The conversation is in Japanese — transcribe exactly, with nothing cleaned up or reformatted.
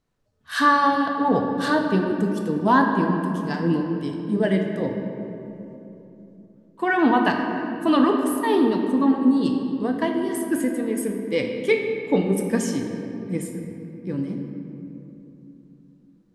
はを、はって読むときとわって読むときがあるのって言われると、これもまた、このろくさいの子供に分かりやすく説明するって結構難しいですよね。